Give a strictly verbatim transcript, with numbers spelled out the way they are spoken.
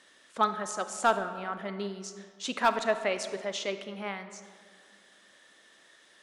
Flung herself suddenly on her knees, she covered her face with her shaking hands.